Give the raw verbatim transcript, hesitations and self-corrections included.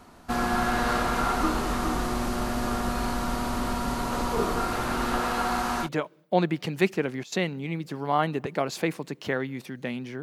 You need to only be convicted of your sin. You need to be reminded that God is faithful to carry you through danger.